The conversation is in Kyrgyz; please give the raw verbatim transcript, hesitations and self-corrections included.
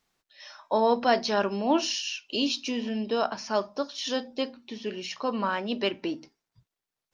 Ооба Жармуш иш жүзүндө асфальттык сюжеттик түзүлүшкө маани бербейт.